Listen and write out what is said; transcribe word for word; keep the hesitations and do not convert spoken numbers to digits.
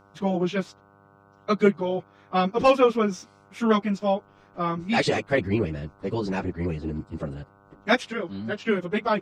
goal was just a good goal. Um, Opozo's was Sorokin's fault. Um, he, Actually, Craig Greenway, man. That goal doesn't happen to Greenway isn't in, in front of that. That's true. Mm-hmm. That's true. If a big guy